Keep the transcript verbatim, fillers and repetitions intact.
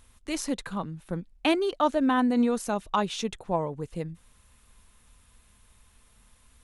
this had come from any other man than yourself, I should quarrel with him.